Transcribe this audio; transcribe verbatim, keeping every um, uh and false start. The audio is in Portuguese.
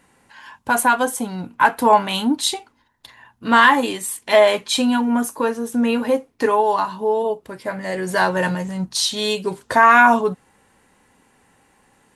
Passava assim, atualmente, mas é, tinha algumas coisas meio retrô, a roupa que a mulher usava era mais antiga, o carro.